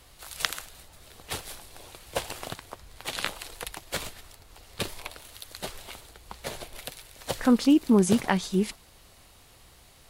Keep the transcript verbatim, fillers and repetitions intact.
Complete Musikarchiv